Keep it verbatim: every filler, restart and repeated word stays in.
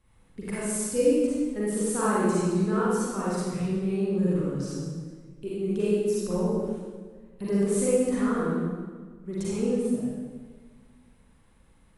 Because state and society do not suffice for humane liberalism, it negates both, and at the same time retains them.